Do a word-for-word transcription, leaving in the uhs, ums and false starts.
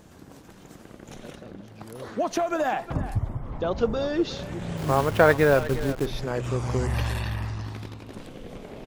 Watch over there! Delta boost! Well, I'm gonna try to get a bazooka snipe real quick.